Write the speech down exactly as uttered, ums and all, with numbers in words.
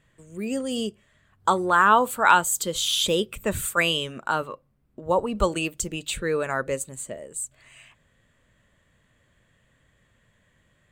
really allow for us to shake the frame of what we believe to be true in our businesses.